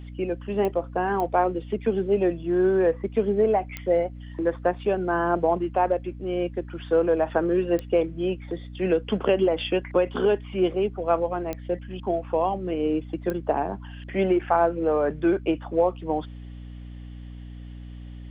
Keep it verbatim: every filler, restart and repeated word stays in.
ce qui est le plus important. On parle de sécuriser le lieu, euh, sécuriser l'accès, le stationnement, bon, des tables à pique-nique, tout ça, là, la fameuse escalier qui se situe là, tout près de la chute va être retirée pour avoir un accès plus conforme et sécuritaire. Puis les phases là, deux et trois qui vont